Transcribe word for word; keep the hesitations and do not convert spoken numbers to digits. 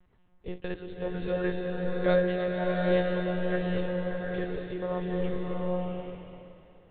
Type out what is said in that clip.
Entre sus profesores, cada quien en la que lo estimaba mucho.